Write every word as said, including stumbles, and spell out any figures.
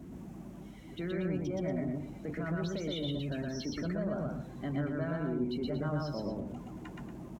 During dinner, the conversation turns to Camilla and her value to the household.